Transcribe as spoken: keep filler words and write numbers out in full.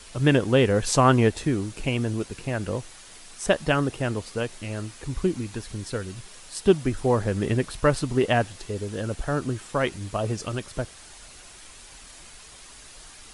A minute later, Sonia, too, came in with the candle, set down the candlestick, and, completely disconcerted, stood before him, inexpressibly agitated and apparently frightened by his unexpected